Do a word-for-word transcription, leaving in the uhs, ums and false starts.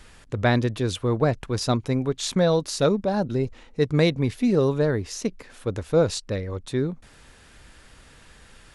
The bandages were wet with something which smelled so badly it made me feel very sick for the first day or two.